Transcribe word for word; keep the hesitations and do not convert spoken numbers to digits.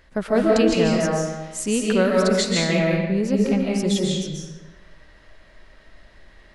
For further details, see Grove's Dictionary, Music and Musicians.